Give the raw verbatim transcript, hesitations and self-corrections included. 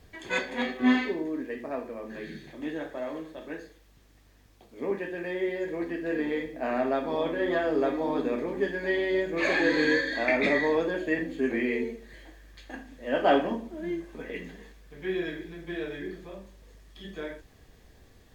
Udah saya paham tuh lagi. Kami sudah paraun, sapres. Rugetele, rugetele, alla moda e alla moda, rugetele, rugetele, alla moda senza me. Era tahu no? Oui. Ne ben ne ben ada bir fa. Kita